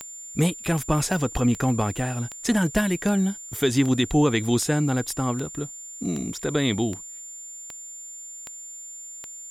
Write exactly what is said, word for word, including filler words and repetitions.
Mais quand vous pensez à votre premier compte bancaire, tu sais, dans le temps à l'école, là, vous faisiez vos dépôts avec vos scènes dans la petite enveloppe. Là. Hum, c'était bien beau.